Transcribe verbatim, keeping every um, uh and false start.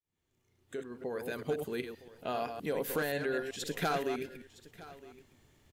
good rapport with them, hopefully, uh, you know, a friend or just a colleague